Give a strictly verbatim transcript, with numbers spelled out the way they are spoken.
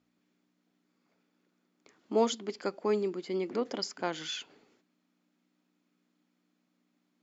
может быть какой нибудь анекдот расскажешь